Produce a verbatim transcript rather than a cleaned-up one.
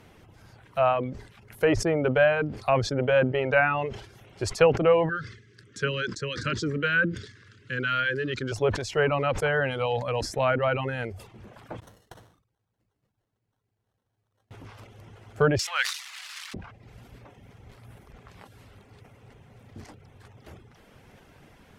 um, facing the bed, obviously the bed being down, just tilt it over till it, till it touches the bed, and, uh, and then you can just lift it straight on up there and it'll, it'll slide right on in. Pretty slick.